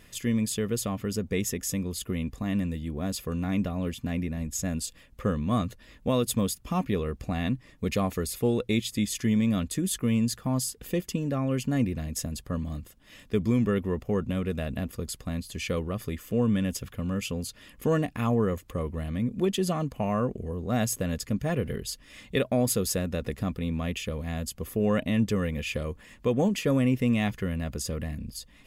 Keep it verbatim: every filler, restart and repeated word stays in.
Streaming service offers a basic single-screen plan in the U S for nine dollars and ninety-nine cents per month, while its most popular plan, which offers full H D streaming on two screens, costs fifteen dollars and ninety-nine cents per month. The Bloomberg report noted that Netflix plans to show roughly four minutes of commercials for an hour of programming, which is on par or less than its competitors. It also said that the company might show ads before and during a show, but won't show anything after an episode ends.